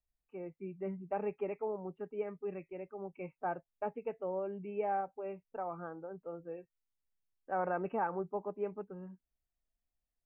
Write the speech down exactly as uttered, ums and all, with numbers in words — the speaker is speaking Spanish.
que sí necesita, requiere como mucho tiempo y requiere como que estar casi que todo el día pues trabajando, entonces la verdad me quedaba muy poco tiempo, entonces